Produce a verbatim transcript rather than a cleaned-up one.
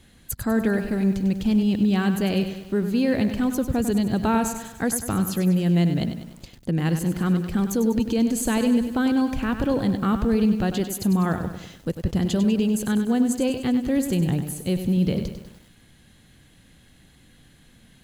Carter, Harrington McKinney, Miadze, Revere, and Council President Abbas are sponsoring the amendment. The Madison Common Council will begin deciding the final capital and operating budgets tomorrow, with potential meetings on Wednesday and Thursday nights if needed.